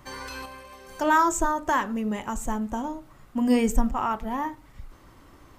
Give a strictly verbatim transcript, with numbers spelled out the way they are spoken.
กล้าวซาตะมีไม่เอาสามเต้ามึงเงยสัมผัสระ